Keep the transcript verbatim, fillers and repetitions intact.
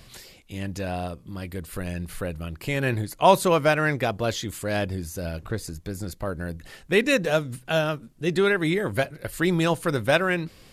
And uh, my good friend, Fred Von Cannon, who's also a veteran. God bless you, Fred, who's uh, Chris's business partner. They did. Uh, uh, they do it every year. Vet, a free meal for the veteran.